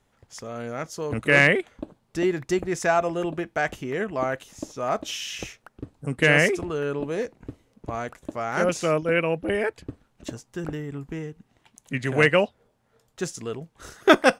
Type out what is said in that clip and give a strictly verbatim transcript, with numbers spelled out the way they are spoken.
So that's all okay. good. Need to dig this out a little bit back here, like such. Okay. Just a little bit. Like that. Just a little bit. Just a little bit. Did you okay. wiggle? Just a little.